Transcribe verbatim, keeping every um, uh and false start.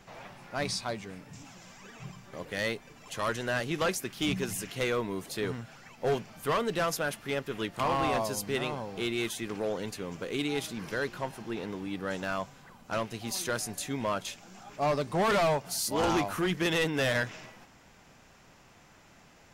Nice hydrant. Okay, charging that. He likes the key because it's a K O move too. Mm-hmm. Oh, throwing the down smash preemptively, probably oh, anticipating no. A D H D to roll into him. But A D H D very comfortably in the lead right now. I don't think he's stressing too much. Oh, the Gordo. Slowly wow. creeping in there.